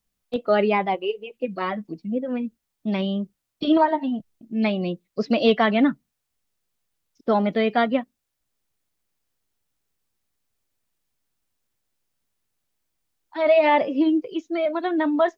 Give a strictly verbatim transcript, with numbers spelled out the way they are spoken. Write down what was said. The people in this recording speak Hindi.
एक और याद आ गई, अभी इसके बाद पूछूंगी तुम्हें। नहीं, तीन वाला नहीं। नहीं नहीं, उसमें एक आ गया ना। सौ में तो एक आ गया। अरे यार, हिंट इसमें मतलब नंबर्स